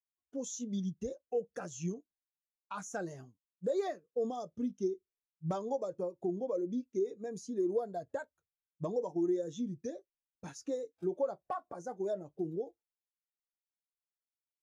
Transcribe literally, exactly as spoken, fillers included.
possibilité, occasion à salaire. D'ailleurs, on m'a appris que Bango Bato Congo Balobi que même si le Rwanda attaque, Bango va réagir parce que le Congo n'a pas passé à na Congo.